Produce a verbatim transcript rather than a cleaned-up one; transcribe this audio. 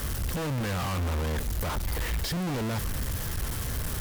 Onnea Anna-Reetta. Sinulle